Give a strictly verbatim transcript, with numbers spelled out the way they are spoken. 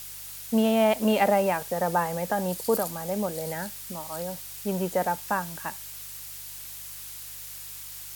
มีมีอะไรอยากจะระบายไหมตอนนี้พูดออกมาได้หมดเลยนะหมอยินดีจะรับฟังค่ะ